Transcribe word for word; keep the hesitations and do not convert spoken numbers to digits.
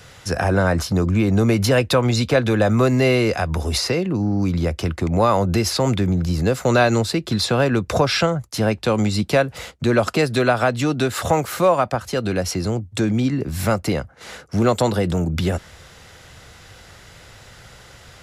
Alain Altinoglu est nommé directeur musical de la Monnaie à Bruxelles, où il y a quelques mois, en décembre deux mille dix-neuf, on a annoncé qu'il serait le prochain directeur musical de l'orchestre de la radio de Francfort à partir de la saison deux mille vingt et un. Vous l'entendrez donc bien.